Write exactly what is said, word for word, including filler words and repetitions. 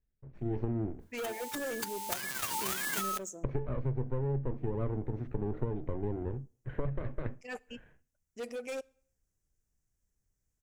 Sí, es el... Sí, a mí se me disgusta. Sí, tienes razón. O sea, se puede considerar entonces que lo uso él también, ¿no? Casi. Yo creo que